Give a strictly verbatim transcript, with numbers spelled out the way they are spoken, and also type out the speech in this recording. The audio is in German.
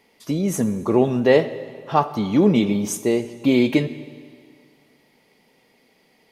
Diesem Grunde hat die Juniliste gegen